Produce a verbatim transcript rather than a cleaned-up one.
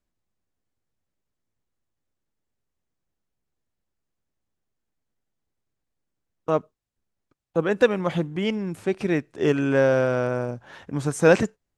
طب طب انت من محبين فكرة ال- المسلسلات